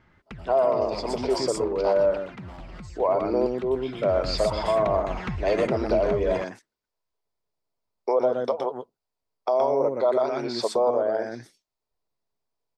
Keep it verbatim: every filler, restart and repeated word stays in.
اه سمو فيصل و... وأرنولد دول صراحة لعيبة جامدة أوي يعني. ورجعوا اه ورجع الأهلي للصدارة يعني.